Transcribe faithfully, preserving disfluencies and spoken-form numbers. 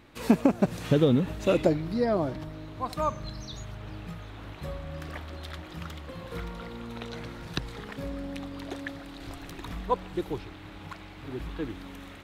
Ça donne, hein? Ça attaque bien, ouais. Oh, stop. Hop, décroché. Il est très vite.